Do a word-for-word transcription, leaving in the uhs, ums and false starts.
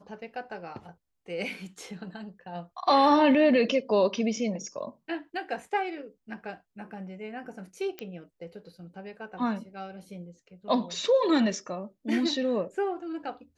食べ方があって一応なんかあールール結構厳しいんですか？あなんかスタイルなかな感じでなんかその地域によってちょっとその食べ方が違うらしいんですけど、はい、あそうなんですか？面白いそうでもなんか